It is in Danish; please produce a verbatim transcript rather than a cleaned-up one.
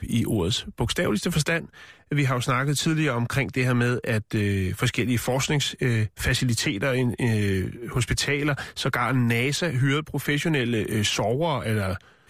i ordets bogstaveligste forstand. Vi har jo snakket tidligere omkring det her med, at øh, forskellige forskningsfaciliteter, øh, øh, hospitaler, sågar NASA hyrede professionelle øh, sovere eller